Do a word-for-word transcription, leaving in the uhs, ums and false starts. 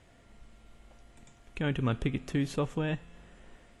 Go into my Picket two software,